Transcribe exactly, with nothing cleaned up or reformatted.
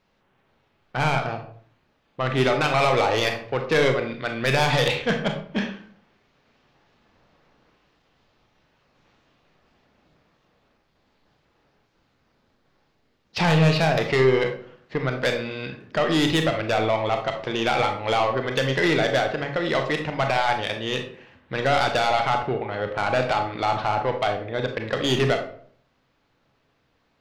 อ่าบางทีเรานั่งแล้วเราไหลไงโพสเจอร์มันมันไม่ได้ใช่ใช่ใช่คือคือมันเป็นเก้าอี้ที่แบบมันจะรองรับกับสรีระหลังของเราคือมันจะมีเก้าอี้หลายแบบใช่ไหมเก้าอี้ออฟฟิศธรรมดาเนี่ยอันนี้มันก็อาจจะราคาถูกหน่อยไปหาได้ตามร้านค้าทั่วไปมันก็จะเป็นเก้าอี้ที่แบบ